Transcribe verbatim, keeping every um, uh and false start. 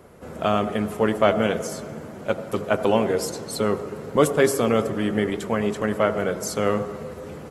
um, in forty-five minutes at the, at the longest. So most places on Earth would be maybe twenty, twenty-five minutes. So